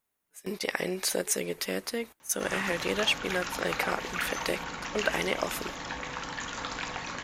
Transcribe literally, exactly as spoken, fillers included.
Sind die Einsätze getätigt, so erhält jeder Spieler zwei Karten verdeckt und eine offen.